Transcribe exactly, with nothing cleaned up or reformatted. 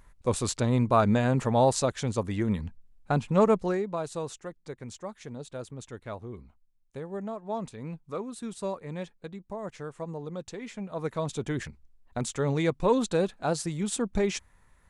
though sustained by men from all sections of the Union, and notably by so strict a constructionist as Mister Calhoun. There were not wanting those who saw in it a departure from the limitation of the Constitution, and sternly opposed it as the usurpation